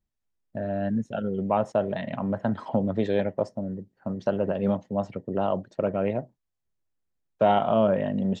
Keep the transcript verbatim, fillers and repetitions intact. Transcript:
آه نسأل بعض سلة يعني عامة هو مفيش غيرك أصلا اللي بيفهم سلة تقريبا في مصر كلها أو بيتفرج عليها. فا اه يعني مش